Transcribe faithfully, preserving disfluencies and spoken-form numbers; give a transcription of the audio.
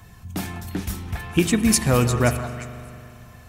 Each of these codes ref